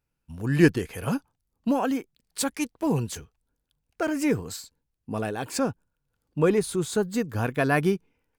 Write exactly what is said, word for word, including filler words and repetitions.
मूल्य देखेर म अलि चकित पो हुन्छु, तर जे होस्, मलाई लाग्छ, मैले सुसज्जित घरका लागि